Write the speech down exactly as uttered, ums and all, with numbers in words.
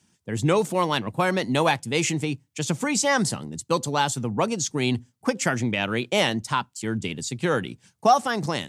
There's no four-line requirement, no activation fee, just a free Samsung that's built to last with a rugged screen, quick-charging battery, and top-tier data security. Qualifying plans